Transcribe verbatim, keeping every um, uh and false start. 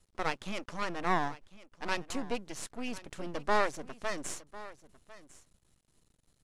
but I can't climb at all, and I'm too big to squeeze between the bars of the fence.